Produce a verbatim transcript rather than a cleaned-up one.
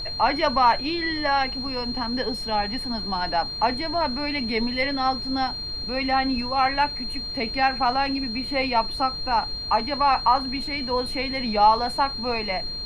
Acaba illaki bu yöntemde ısrarcısınız madem. Acaba böyle gemilerin altına böyle hani yuvarlak küçük teker falan gibi bir şey yapsak da acaba az bir şey de o şeyleri yağlasak böyle.